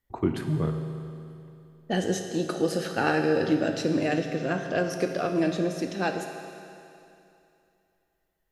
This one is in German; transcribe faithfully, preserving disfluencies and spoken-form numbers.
Kultur? Das ist die große Frage, lieber Tim, ehrlich gesagt. Also, es gibt auch 'n ganz schönes Zitat, das